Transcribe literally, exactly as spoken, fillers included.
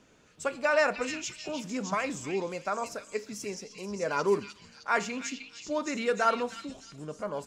Só que, galera, pra gente conseguir mais ouro, aumentar nossa eficiência em minerar ouro, a gente poderia dar uma fortuna pra nós.